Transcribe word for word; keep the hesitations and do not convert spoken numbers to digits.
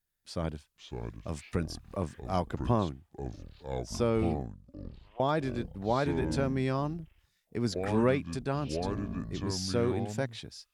side of side of, of Prince of, of Al Capone. Prince of Al so Capone. why did it why so did it turn me on? It was great to dance to. It, it was so me infectious.